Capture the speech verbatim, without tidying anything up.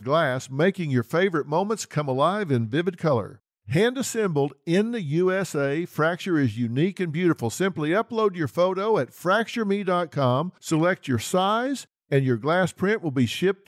glass, making your favorite moments come alive in vivid color. Hand-assembled in the U S A, Fracture is unique and beautiful. Simply upload your photo at fracture me dot com, select your size, and your glass print will be shipped